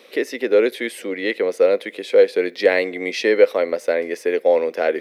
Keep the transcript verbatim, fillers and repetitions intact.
کسی که داره توی سوریه که مثلا توی کشورش داره جنگ میشه بخوایم مثلا یه سری قانون تعریف